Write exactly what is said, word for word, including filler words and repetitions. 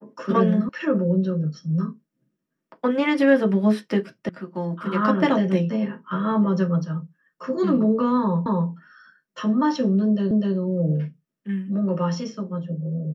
그런 그랬나? 커피를 먹은 적이 없었나? 언니네 집에서 먹었을 때 그때 그거 그냥 아, 라떼, 카페라떼. 라떼. 아, 맞아, 맞아. 그거는 응, 뭔가 어, 단맛이 없는데도 응. 뭔가 맛있어가지고.